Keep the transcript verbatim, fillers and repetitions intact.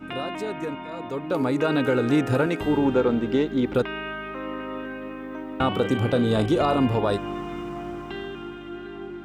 ರಾಜ್ಯಾದ್ಯಂತ ದೊಡ್ಡ ಮೈದಾನಗಳಲ್ಲಿ ಧರಣಿ ಕೂರುವುದರೊಂದಿಗೆ ಈ ಪ್ರತಿಭಟನೆಯಾಗಿ ಆರಂಭವಾಯಿತು.